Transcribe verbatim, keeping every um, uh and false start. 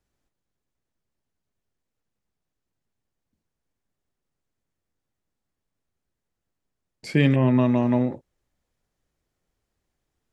Sí, no, no, no, no.